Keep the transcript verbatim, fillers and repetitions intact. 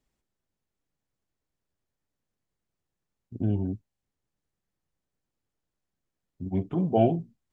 Uhum. Muito bom.